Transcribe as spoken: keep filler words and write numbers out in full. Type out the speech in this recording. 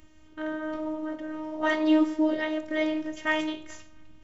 Uh, what, what new food are you planning to try next?